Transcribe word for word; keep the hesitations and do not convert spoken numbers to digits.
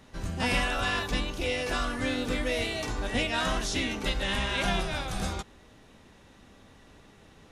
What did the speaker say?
I got a wife and kids on Ruby Ridge, but they gonna shoot me down.